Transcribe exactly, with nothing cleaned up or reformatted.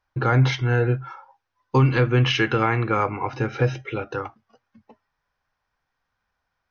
Ganz schnell unerwünschte Dreingaben auf der Festplatte.